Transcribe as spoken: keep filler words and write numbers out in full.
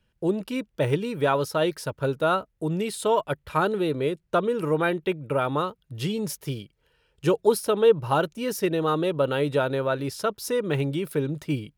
उनकी पहली व्यावसायिक सफलता उन्नीस सौ अट्ठानवे में तमिल रोमांटिक ड्रामा जीन्स थी, जो उस समय भारतीय सिनेमा में बनाई जाने वाली सबसे महंगी फ़िल्म थी।